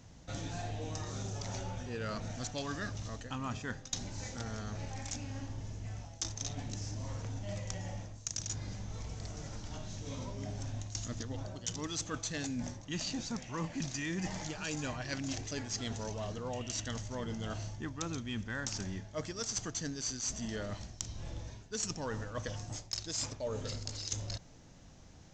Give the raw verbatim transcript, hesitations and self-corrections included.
Är det en small beer? Okay. I'm not sure. Uh, okay, well, okay, we'll just pretend. Your ships are broken, dude. Yeah, I know. I haven't even played this game for a while. They're all just kind of thrown in there. Your brother would be embarrassed of you. Okay, let's just pretend this is the. Uh, this is the Paul Revere. Okay, this is the Paul Revere.